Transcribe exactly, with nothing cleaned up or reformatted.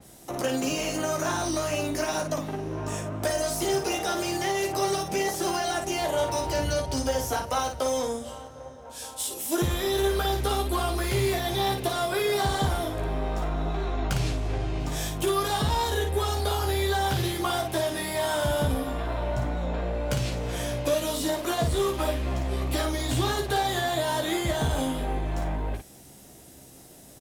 Aprendí a ignorar los ingratos, pero siempre caminé con los pies sobre la tierra porque no tuve zapatos. Sufrir me tocó a mí en esta vida, llorar cuando ni lágrimas tenía, pero siempre supe que mi suerte llegaría.